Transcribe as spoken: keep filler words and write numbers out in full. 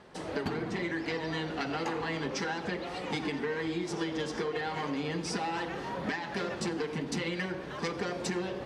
The rotator getting in another lane of traffic, he can very easily just go down on the inside, back up to the container, hook up to it.